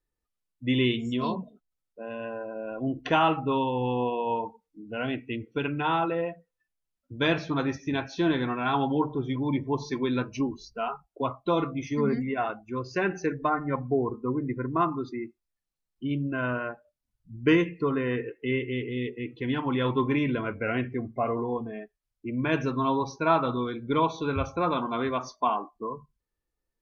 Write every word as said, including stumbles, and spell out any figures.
di legno, sì. eh, un caldo veramente infernale, verso una destinazione che non eravamo molto sicuri fosse quella giusta, quattordici ore mm-hmm. di viaggio, senza il bagno a bordo, quindi fermandosi in uh, bettole e, e, e, e chiamiamoli autogrill, ma è veramente un parolone, in mezzo ad un'autostrada dove il grosso della strada non aveva asfalto,